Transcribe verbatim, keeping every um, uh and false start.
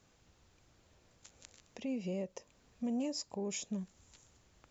привет мне скучно